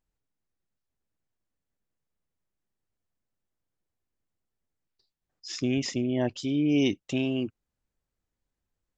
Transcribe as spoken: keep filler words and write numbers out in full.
Sim, sim, aqui tem